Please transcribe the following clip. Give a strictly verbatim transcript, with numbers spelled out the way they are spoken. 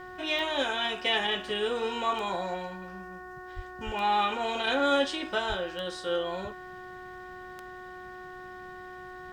Rien qu'à tout moment, moi, mon âge et page seront